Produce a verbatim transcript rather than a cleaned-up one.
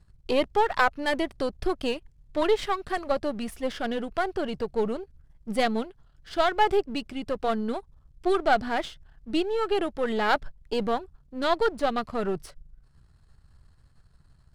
এরপর আপনাদের তথ্যকে পরিসংখ্যানগত বিশ্লেষণে রূপান্তরিত করুন, যেমন সর্বাধিক বিক্রিত পণ্য, পূর্বাভাস, বিনিয়োগের ওপর লাভ এবং নগদ জমা খরচ।